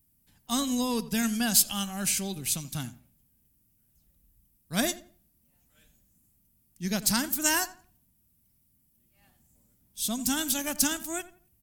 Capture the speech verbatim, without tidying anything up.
unload their mess on our shoulders sometime. Right? You got time for that? Sometimes I got time for it.